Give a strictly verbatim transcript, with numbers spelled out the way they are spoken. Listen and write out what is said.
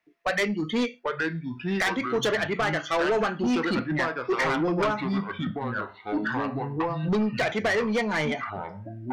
ประเด็นอยู่ที่ประเด็นอยู่ที่การที่กูจะไปอธิบายกับเขาว่าวันที่ผิดเนี่ยกูถามมึงว่ามึงจะอธิบายเรื่องนี้ยังไงอ่ะ